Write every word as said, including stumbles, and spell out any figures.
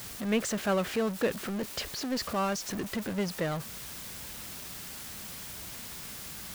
It makes a fellow feel good from the tips of his claws to the tip of his bill.